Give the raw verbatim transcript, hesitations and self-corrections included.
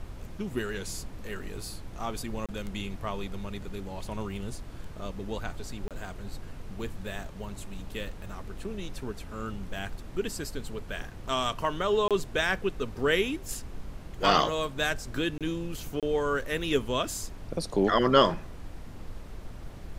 through various areas. Obviously, one of them being probably the money that they lost on arenas, uh, but we'll have to see what happens with that once we get an opportunity to return back to good assistance with that. Uh, Carmelo's back with the braids. Wow. I don't know if that's good news for any of us. That's cool. I don't know.